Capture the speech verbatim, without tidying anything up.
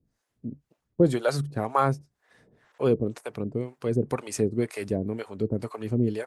Pues yo las escuchaba más, o de pronto de pronto puede ser por mi sesgo de que ya no me junto tanto con mi familia,